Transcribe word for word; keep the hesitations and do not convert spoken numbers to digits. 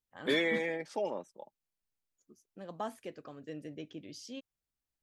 えー、そうなんですか。なんかバスケとかも全然できるし、